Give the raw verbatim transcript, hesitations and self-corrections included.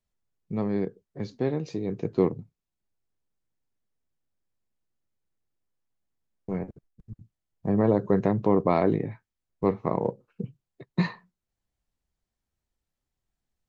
No me espera el siguiente turno. Bueno, ahí me la cuentan por válida, por favor.